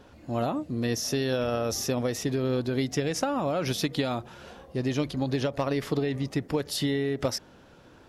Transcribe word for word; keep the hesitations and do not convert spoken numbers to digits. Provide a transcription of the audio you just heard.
Voilà, mais c'est, euh, c'est, on va essayer de, de réitérer ça. Voilà, je sais qu'il y a, il y a des gens qui m'ont déjà parlé, il faudrait éviter Poitiers parce que